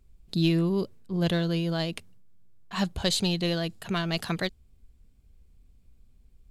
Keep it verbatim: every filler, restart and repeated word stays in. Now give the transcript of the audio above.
You literally like have pushed me to like come out of my comfort